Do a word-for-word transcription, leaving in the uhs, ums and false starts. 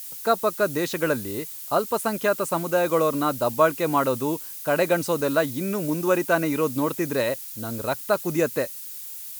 ಅಕ್ಕಪಕ್ಕದ್ ದೇಶಗಳಲ್ಲಿ ಅಲ್ಪಸಂಖ್ಯಾತ ಸಮುದಾಯಗಳೋರ್ನ ದಬ್ಬಾಳ್ಕೆ ಮಾಡೋದು, ಕಡೆಗಣ್ಸೋದೆಲ್ಲ ಇನ್ನೂ ಮುಂದ್ವರಿತಾನೇ ಇರೋದ್ ನೋಡ್ತಿದ್ರೆ ನಂಗ್ ರಕ್ತ ಕುದಿಯತ್ತೆ.